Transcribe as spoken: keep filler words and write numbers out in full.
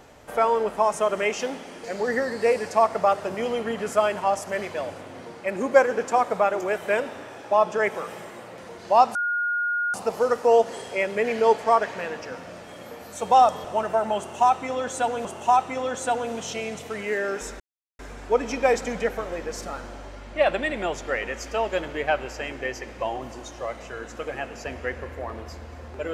Fallon with Haas Automation, and we're here today to talk about the newly redesigned Haas Mini Mill. And who better to talk about it with than Bob Draper. Bob's the vertical and mini mill product manager. So Bob, one of our most popular selling, popular selling machines for years. What did you guys do differently this time? Yeah, the Mini Mill's great. It's still going to be, have the same basic bones and structure. It's still going to have the same great performance.